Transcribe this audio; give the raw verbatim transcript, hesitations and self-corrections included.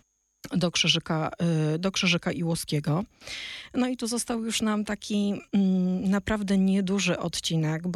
do Krzyżyka, do Krzyżyka Iłowskiego. No i tu został już nam taki mm, naprawdę nieduży odcinek,